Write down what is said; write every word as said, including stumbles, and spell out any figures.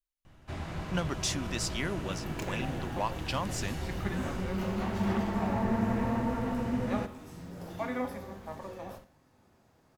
Number two this year was Dwayne "The Rock" Johnson.